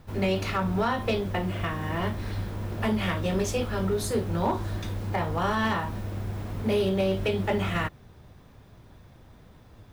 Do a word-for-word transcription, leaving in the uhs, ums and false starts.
ในคำว่าเป็นปัญหาปัญหายังไม่ใช่ความรู้สึกเนาะแต่ว่าในในเป็นปัญหา